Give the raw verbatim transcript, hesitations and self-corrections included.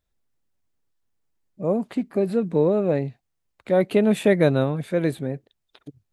Oh, que coisa boa, velho. Porque aqui não chega não, infelizmente.